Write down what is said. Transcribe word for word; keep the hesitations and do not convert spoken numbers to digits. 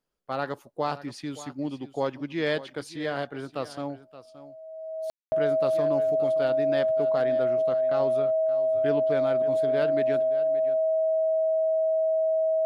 Parágrafo quarto, inciso segundo do Código de Ética, se a representação, se a representação não for considerada inepta ou carente da justa causa pelo plenário do Conselho Federal, mediante